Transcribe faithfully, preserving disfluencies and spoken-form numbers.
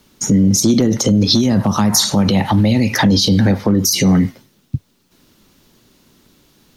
siedelten hier bereits vor der Amerikanischen Revolution.